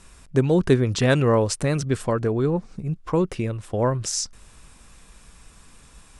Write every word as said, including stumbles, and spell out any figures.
The motive in general stands before the will in protean forms.